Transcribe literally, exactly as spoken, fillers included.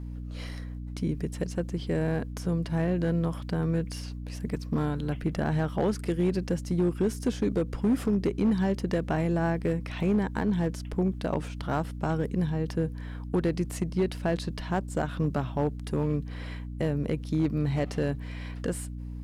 Die B Z hat sich ja zum Teil dann noch damit, ich sage jetzt mal lapidar, herausgeredet, dass die juristische Überprüfung der Inhalte der Beilage keine Anhaltspunkte auf strafbare Inhalte oder dezidiert falsche Tatsachenbehauptungen ähm, ergeben hätte. Das